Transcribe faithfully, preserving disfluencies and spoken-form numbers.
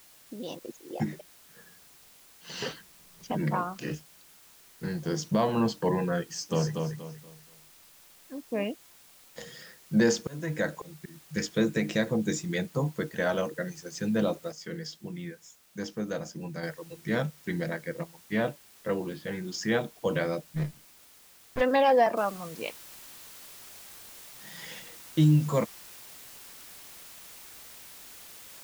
Siguiente, siguiente. Se acaba. Ok. Entonces, vámonos por una historia. Ok. Después de que, aconte- después de qué acontecimiento fue creada la Organización de las Naciones Unidas, después de la Segunda Guerra Mundial, Primera Guerra Mundial, Revolución Industrial o la Edad Media. Primera Guerra Mundial. Incorrecto.